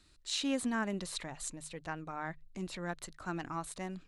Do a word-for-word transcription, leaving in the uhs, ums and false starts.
"She is not in distress, Mister Dunbar," interrupted Clement Austin.